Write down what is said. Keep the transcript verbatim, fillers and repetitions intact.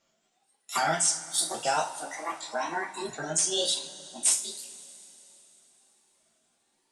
Parents should look out for correct grammar and pronunciation when speaking.